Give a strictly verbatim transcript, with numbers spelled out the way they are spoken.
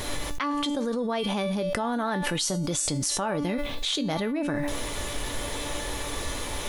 After the little white hen had gone on for some distance farther, she met a river.